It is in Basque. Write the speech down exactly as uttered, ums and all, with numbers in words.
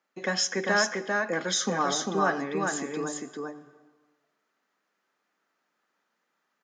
ikasketak erresuma batuan egin zituen.